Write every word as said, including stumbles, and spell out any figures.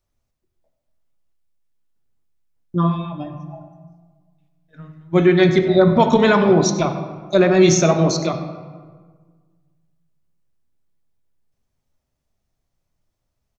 No, ma infatti, non voglio neanche vedere, è un po' come la mosca. Te l'hai mai vista la mosca?